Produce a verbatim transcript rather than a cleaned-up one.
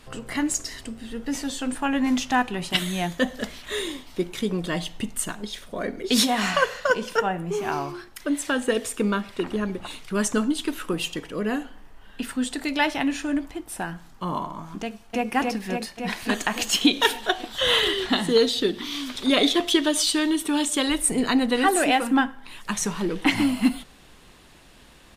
Du kannst, du, du bist jetzt schon voll in den Startlöchern hier. Wir kriegen gleich Pizza, ich freue mich. Ja, ich freue mich auch. Und zwar selbstgemachte, die haben wir. Du hast noch nicht gefrühstückt, oder? Ich frühstücke gleich eine schöne Pizza. Oh. Der, der Gatte der, wird, der, der wird aktiv. Sehr schön. Ja, ich habe hier was Schönes. Du hast ja letztens in einer der letzten... Hallo erstmal. Ach so, hallo.